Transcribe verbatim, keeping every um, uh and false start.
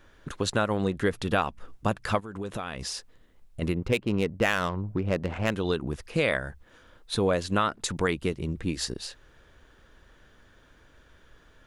It was not only drifted up, but covered with ice, and in taking it down, we had to handle it with care, so as not to break it in pieces.